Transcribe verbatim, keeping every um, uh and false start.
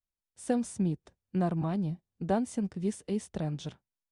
Сэм Смит, Нормани, Dancing with a Stranger.